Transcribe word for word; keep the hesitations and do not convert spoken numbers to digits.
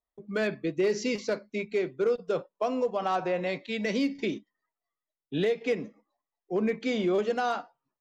में विदेशी शक्ति के विरुद्ध पंग बना देने की नहीं थी, लेकिन उनकी योजना